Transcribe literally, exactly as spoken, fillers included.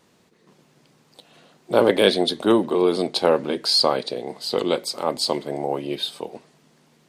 Navigating to Google isn't terribly exciting, so let's add something more useful.